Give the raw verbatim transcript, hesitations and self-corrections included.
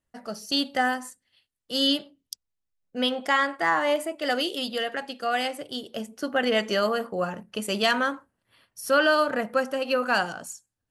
cositas y me encanta a veces que lo vi y yo le platico varias veces y es súper divertido de jugar, que se llama Solo Respuestas Equivocadas.